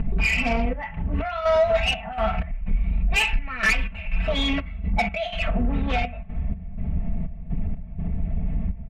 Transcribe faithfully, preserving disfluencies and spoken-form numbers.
and roll it up. This might seem a bit weird,